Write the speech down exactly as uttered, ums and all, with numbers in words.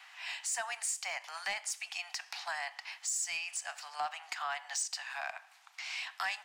So instead, let's begin to plant seeds of loving kindness to her. I